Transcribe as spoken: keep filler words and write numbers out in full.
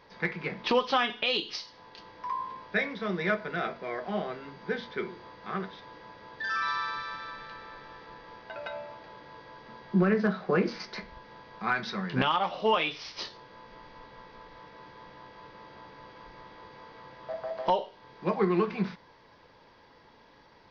Pick again. Tool time eight. Things on the up and up are on this tool. Honest. What is a hoist? I'm sorry. Not a hoist. Oh. What we were looking for.